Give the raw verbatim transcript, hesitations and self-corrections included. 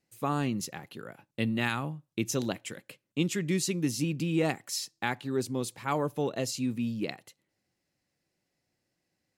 defines Acura, and now it's electric. Introducing the Z D X, Acura's most powerful S U V yet.